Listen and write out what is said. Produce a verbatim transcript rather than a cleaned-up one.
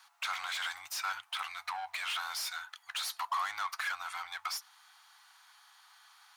Czarne źrenice, czarne długie rzęsy, oczy spokojne, utkwione we mnie bez...